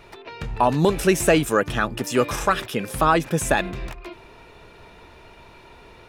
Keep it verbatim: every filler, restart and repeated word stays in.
Our monthly saver account gives you a cracking five percent.